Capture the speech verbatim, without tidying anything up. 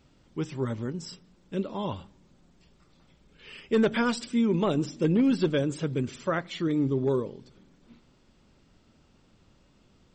with reverence and awe. In the past few months, the news events have been fracturing the world.